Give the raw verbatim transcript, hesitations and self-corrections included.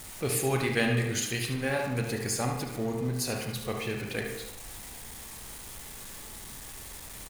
Bevor die Wände gestrichen werden, wird der gesamte Boden mit Zeitungspapier bedeckt.